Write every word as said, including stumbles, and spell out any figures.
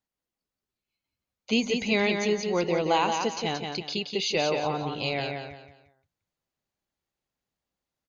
These appearances were their last attempt to keep the show on the air.